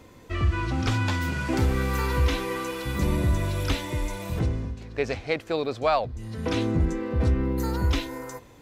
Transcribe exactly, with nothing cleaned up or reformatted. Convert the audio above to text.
There's a head fillet as well.